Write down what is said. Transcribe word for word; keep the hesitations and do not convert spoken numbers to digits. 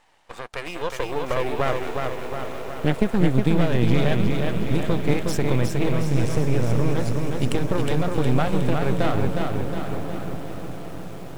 La jefa ejecutiva de G M dijo que se cometieron una serie de errores y que el problema fue mal interpretado.